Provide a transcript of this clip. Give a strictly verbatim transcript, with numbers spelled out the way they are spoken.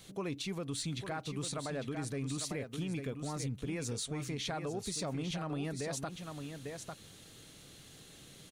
coletiva do Sindicato dos Trabalhadores da Indústria Química com as empresas foi fechada oficialmente na manhã desta